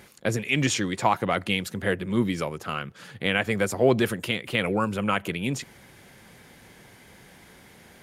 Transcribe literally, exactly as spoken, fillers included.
as an industry, we talk about games compared to movies all the time. And I think that's a whole different can, can of worms I'm not getting into.